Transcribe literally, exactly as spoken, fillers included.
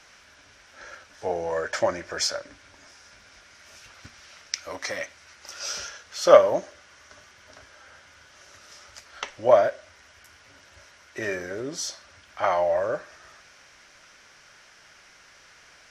or twenty percent. Okay, so what is our